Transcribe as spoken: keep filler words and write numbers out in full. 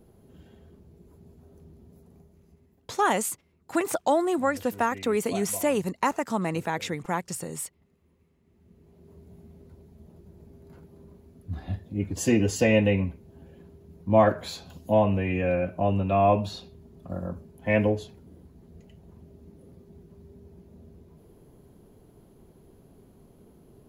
Plus, Quince only works with factories that use safe and ethical manufacturing practices. You can see the sanding marks on the uh, on the knobs or handles.